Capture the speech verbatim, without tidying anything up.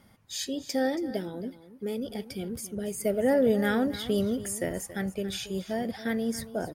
She turned down many attempts by several renowned remixers until she heard Honey's work.